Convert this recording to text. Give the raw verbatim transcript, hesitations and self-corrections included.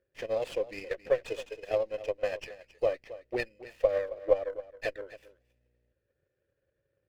can also be apprenticed in elemental magic, like wind, fire, water, and earth.